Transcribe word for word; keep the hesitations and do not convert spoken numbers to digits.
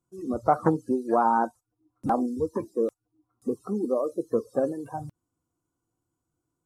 Nhưng mà ta không chịu hòa đồng với cái trượt để cứu rỗi cái trượt trở nên thanh.